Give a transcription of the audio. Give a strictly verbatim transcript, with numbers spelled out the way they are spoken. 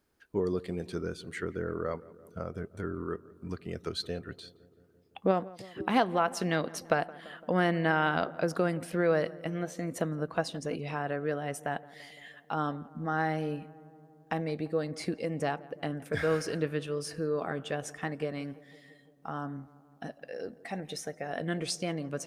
who are looking into this. I'm sure they're um, uh, they're, they're looking at those standards. Well, I had lots of notes, but when uh, I was going through it and listening to some of the questions that you had, I realized that um, my I may be going too in depth, and for those individuals who are just kind of getting um, a, a, kind of just like a, an understanding of what's